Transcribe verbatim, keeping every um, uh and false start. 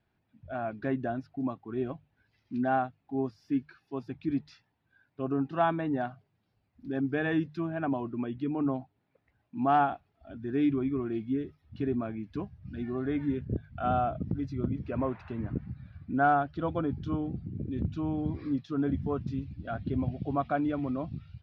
uh, guidance kuma kuri yo na ku seek for security tondu nturamenya mbere itu hena maundu maingi muno ma thireirwo iguru rigie kirima gitu na iguru rigie uh, gicigo kia Mount Kenya na kirongo ni tu ni tu nitro ne report ya kimagukumakania muno